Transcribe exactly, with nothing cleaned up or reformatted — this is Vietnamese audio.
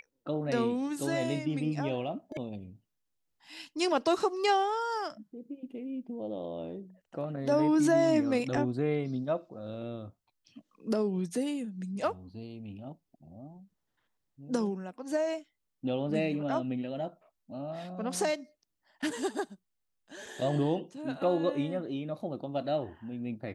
Câu này Đấu câu này lên dê tivi mình ơi. nhiều lắm rồi. Nhưng mà tôi không nhớ. Thế thì thế thì thua rồi. Câu này lên Đầu tivi dê nhiều. mình ốc. Đầu dê mình ốc. Ờ. Đầu dê mình ốc. Đầu dê mình ốc. Đó. Đầu là con dê. Đầu con dê nhưng mà ốc. Mình là con ốc. Đó. Con ốc sên. Không đúng. Câu gợi ý nhá, gợi ý nó không phải con vật đâu. Mình mình phải